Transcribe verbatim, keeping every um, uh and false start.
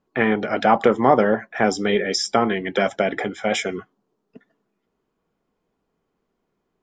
And adoptive mother has made a stunning deathbed confession.